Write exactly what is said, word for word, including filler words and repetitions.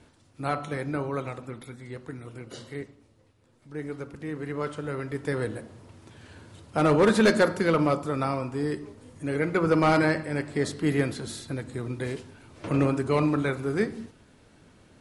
நாட்டில் என்ன ஊழல் நடந்துகிட்டு இருக்கு, எப்படி நடந்துகிட்டு இருக்கு அப்படிங்கிறத பற்றி விரிவாக சொல்ல வேண்டிய தேவையில்லை. ஆனால் ஒரு சில கருத்துக்களை மாத்திரம் நான் வந்து எனக்கு ரெண்டு விதமான எனக்கு எக்ஸ்பீரியன்சஸ் எனக்கு உண்டு. ஒன்று வந்து கவர்மெண்ட்ல இருந்தது,